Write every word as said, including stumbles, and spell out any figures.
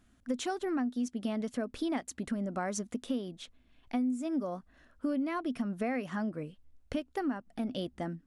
The children monkeys began to throw peanuts between the bars of the cage, and Zingle, who had now become very hungry, picked them up and ate them.